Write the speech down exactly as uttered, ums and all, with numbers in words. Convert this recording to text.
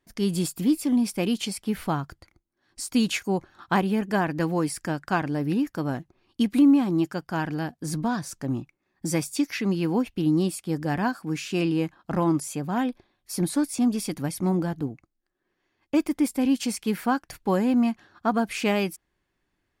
и действительно исторический факт. Стычку арьергарда войска Карла Великого и племянника Карла с басками, застигшими его в Пиренейских горах в ущелье Ронсеваль в семьсот семьдесят восьмом году. Этот исторический факт в поэме обобщает